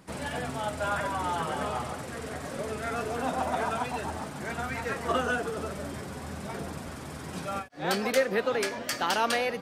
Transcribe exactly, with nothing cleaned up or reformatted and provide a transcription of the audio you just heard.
মন্দিরের ভেতরে তারা মায়ের